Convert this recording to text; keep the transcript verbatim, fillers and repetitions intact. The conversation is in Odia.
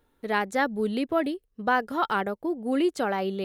ରାଜା ବୁଲିପଡ଼ି ବାଘ ଆଡ଼କୁ ଗୁଳି ଚଳାଇଲେ ।